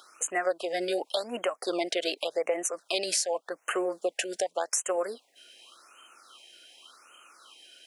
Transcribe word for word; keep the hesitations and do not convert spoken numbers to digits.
has never given you any documentary evidence of any sort to prove the truth of that story?